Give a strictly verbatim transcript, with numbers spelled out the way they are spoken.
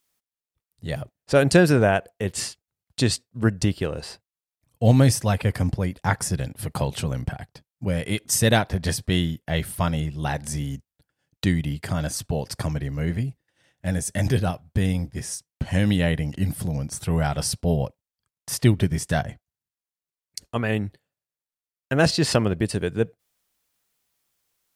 Yeah. So in terms of that, it's just ridiculous. Almost like a complete accident for Cultural Impact, where it set out to just be a funny, ladsy, duty kind of sports comedy movie, and it's ended up being this permeating influence throughout a sport still to this day. I mean, and that's just some of the bits of it. The,